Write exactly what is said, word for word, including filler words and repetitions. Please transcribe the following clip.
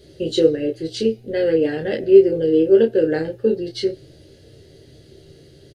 I geometrici, Narayana diede una regola per l'arco di circonferenza.